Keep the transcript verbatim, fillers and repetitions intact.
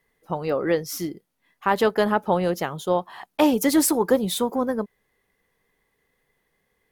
朋友认识，他就跟他朋友讲说，哎、欸，这就是我跟你说过那个